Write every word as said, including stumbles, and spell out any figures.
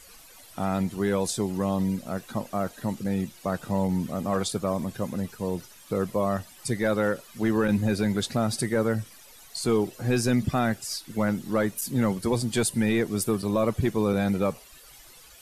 and we also run a, co a company back home, an artist development company called Third Bar. Together, we were in his English class together. So his impact went right, you know, it wasn't just me, it was there was a lot of people that ended up